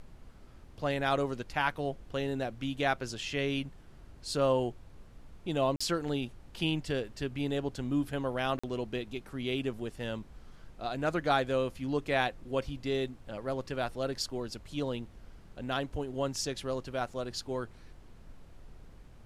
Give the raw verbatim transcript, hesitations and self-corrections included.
playing out over the tackle, playing in that B gap as a shade. So, you know, I'm certainly keen to, to being able to move him around a little bit, get creative with him. Uh, another guy, though, if you look at what he did, uh, relative athletic score is appealing, a nine point one six relative athletic score.